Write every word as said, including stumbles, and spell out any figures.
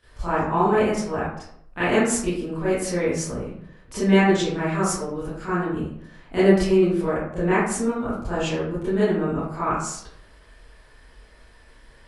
apply all my intellect, I am speaking quite seriously, to managing my household with economy and obtaining for it the maximum of pleasure with the minimum of cost.